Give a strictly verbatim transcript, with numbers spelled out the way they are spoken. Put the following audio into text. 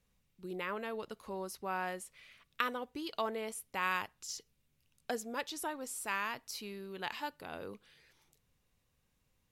We now know what the cause was. And I'll be honest that as much as I was sad to let her go,